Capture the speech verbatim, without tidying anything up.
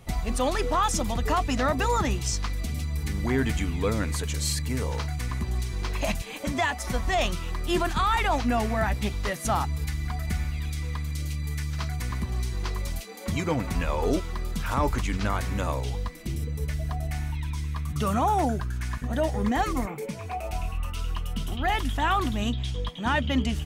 It's only possible to copy their abilities. Where did you learn such a skill? That's the thing. Even I don't know where I picked this up. You don't know? How could you not know? Dunno. I don't remember. Red found me, and I've been defeated.